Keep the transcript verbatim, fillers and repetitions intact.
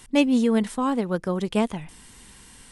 Maybe you and father will go together.